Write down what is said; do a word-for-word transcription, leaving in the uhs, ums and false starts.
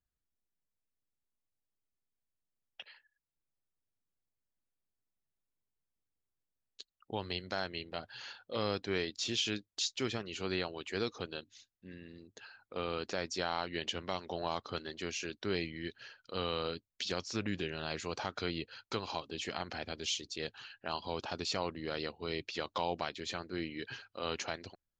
我明白明白，呃，对，其实就像你说的一样，我觉得可能，嗯，呃，在家远程办公啊，可能就是对于呃比较自律的人来说，他可以更好的去安排他的时间，然后他的效率啊也会比较高吧，就相对于呃传统。